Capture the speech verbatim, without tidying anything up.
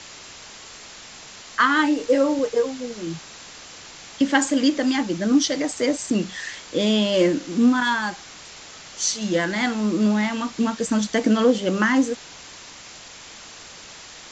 Ai, eu, eu que facilita a minha vida. Não chega a ser assim, é, uma tia, né? Não, não é uma, uma questão de tecnologia, mas